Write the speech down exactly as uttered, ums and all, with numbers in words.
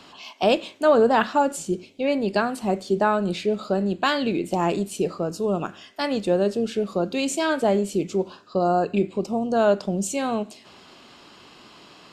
哎，那我有点好奇，因为你刚才提到你是和你伴侣在一起合租了嘛，那你觉得就是和对象在一起住和与普通的同性